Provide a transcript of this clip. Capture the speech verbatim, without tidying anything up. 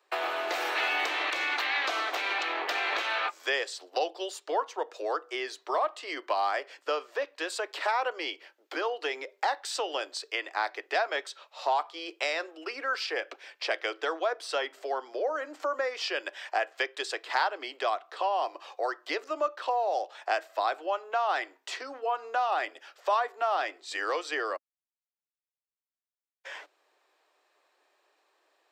This local sports report is brought to you by the Victus Academy, building excellence in academics, hockey, and leadership. Check out their website for more information at victus academy dot com or give them a call at five one nine, two one nine, five nine zero zero.